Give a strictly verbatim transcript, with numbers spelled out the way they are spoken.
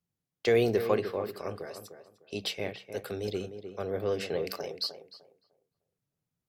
During the forty-fourth Congress, he chaired the Committee on Revolutionary Claims.